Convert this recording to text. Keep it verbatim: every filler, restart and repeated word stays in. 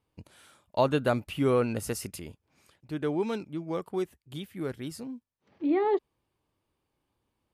other than pure necessity. Do the women you work with give you a reason? Yeah,